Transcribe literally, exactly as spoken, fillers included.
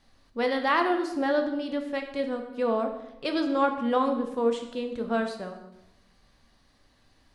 When the or the smell of the meat affected her cure, it was not long before she came to herself.